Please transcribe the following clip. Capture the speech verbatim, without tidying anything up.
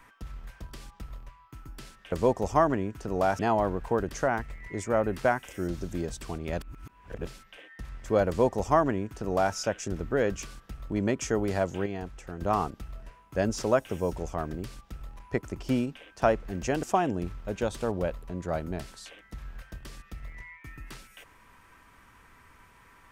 A vocal harmony to the last now our recorded track is routed back through the V S twenty edit. To add a vocal harmony to the last section of the bridge, we make sure we have Reamp turned on. Then select the vocal harmony, pick the key, type, and gender. Finally, adjust our wet and dry mix.